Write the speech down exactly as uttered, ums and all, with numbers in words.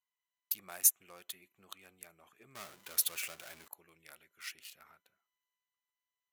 Die meisten Leute ignorieren ja noch immer, dass Deutschland eine koloniale Geschichte hatte.